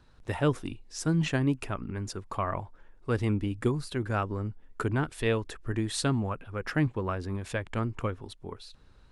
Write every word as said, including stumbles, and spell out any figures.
The healthy, sunshiny countenance of Carl, let him be ghost or goblin, could not fail to produce somewhat of a tranquilizing effect on Teufelsbürst.